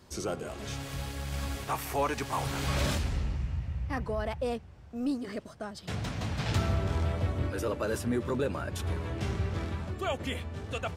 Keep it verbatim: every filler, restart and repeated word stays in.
Precisa delas. Tá fora de pauta. Agora é minha reportagem. Mas ela parece meio problemática. Tu é o quê? Toda